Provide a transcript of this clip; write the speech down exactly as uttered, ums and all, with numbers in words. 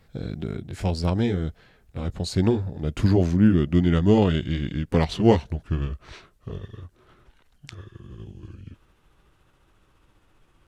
euh, de, des forces armées, euh, la réponse est non. On a toujours voulu donner la mort et, et, et pas la recevoir. Donc, euh, euh, euh,